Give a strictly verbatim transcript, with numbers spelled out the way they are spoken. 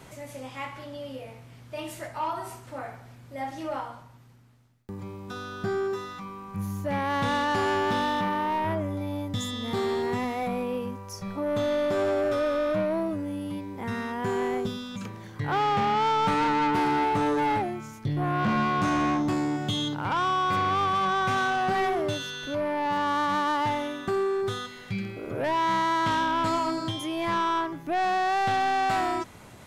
Christmas and a Happy New Year. Thanks for all the support. Love you all. Silent night, holy night, all is calm, all is bright, round yon bird.